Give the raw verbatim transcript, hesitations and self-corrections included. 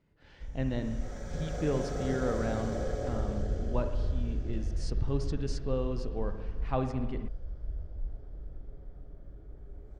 And then he feels fear around um, what he is supposed to disclose or how he's going to get